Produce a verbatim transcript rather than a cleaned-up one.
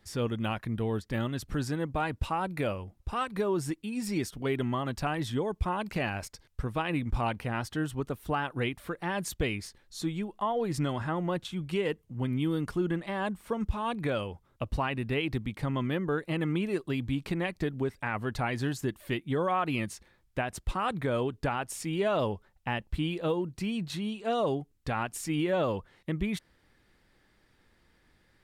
So the Knocking Doors Down is presented by Podgo. Podgo is the easiest way to monetize your podcast, providing podcasters with a flat rate for ad space, so you always know how much you get when you include an ad from Podgo. Apply today to become a member and immediately be connected with advertisers that fit your audience. That's podgo dot co at P O D G O dot C O. And be